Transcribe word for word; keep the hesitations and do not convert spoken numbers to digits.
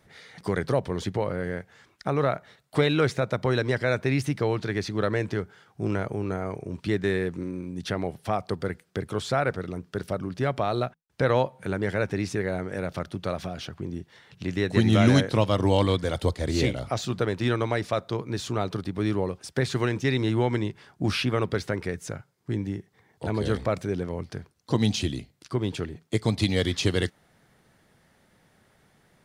corre troppo, non si può... Eh. Allora quello è stata poi la mia caratteristica, oltre che sicuramente una, una, un piede diciamo fatto per, per crossare, per, per fare l'ultima palla, però la mia caratteristica era far tutta la fascia, quindi l'idea di quindi lui a... trova il ruolo della tua carriera. Sì, assolutamente, io non ho mai fatto nessun altro tipo di ruolo, spesso e volentieri i miei uomini uscivano per stanchezza, quindi okay. La maggior parte delle volte. Cominci lì? Comincio lì. E continui a ricevere